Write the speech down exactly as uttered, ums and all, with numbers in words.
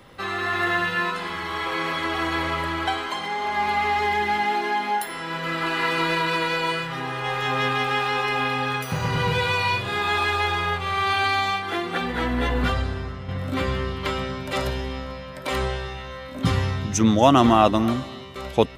Cumğa namazynyň